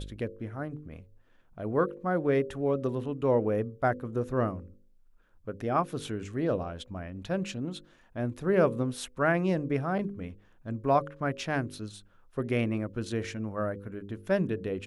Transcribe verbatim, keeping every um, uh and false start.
to get behind me. I worked my way toward the little doorway back of the throne. But the officers realized my intentions, and three of them sprang in behind me and blocked my chances for gaining a position where I could have defended Agent